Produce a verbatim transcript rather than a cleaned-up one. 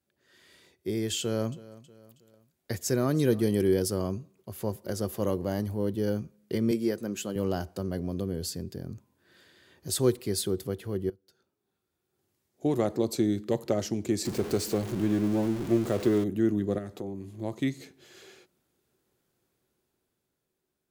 És uh, egyszerűen annyira gyönyörű ez a, a, fa, ez a faragvány, hogy uh, én még ilyet nem is nagyon láttam, megmondom őszintén. Ez hogy készült, vagy hogy jött? Horváth Laci taktársunk készített ezt a gyönyörű munkát, ő Győrújbaráton lakik.